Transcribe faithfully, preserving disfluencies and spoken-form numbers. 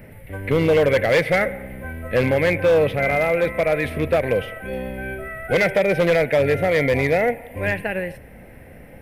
que un dolor de cabeza en momentos agradables para disfrutarlos. Buenas tardes, señora alcaldesa, bienvenida. Buenas tardes.